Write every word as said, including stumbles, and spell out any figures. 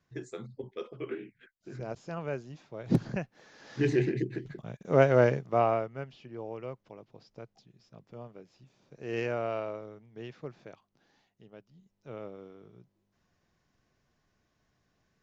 Ça me trompe pas trop. C'est assez invasif, ouais. Ouais, ouais, ouais. Bah, même chez l'urologue pour la prostate, tu- c'est un peu invasif. Et, euh, mais il faut le faire. Il m'a dit, euh,